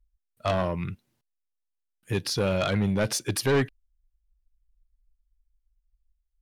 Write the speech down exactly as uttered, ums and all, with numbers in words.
Um, it's uh, I mean that's it's very